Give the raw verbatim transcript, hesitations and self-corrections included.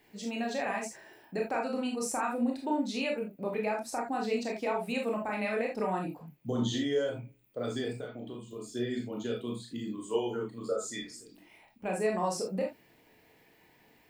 de Minas Gerais. Deputado Domingos Sávio, muito bom dia, obrigado por estar com a gente aqui ao vivo no painel eletrônico. Bom dia, prazer estar com todos vocês, bom dia a todos que nos ouvem ou que nos assistem. Prazer nosso. De...